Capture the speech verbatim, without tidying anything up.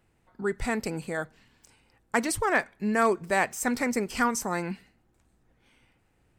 repenting here. I just want to note that sometimes in counseling,